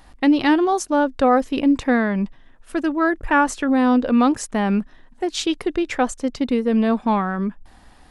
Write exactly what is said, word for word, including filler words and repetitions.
and the animals loved Dorothy in turn, for the word passed around amongst them that she could be trusted to do them no harm.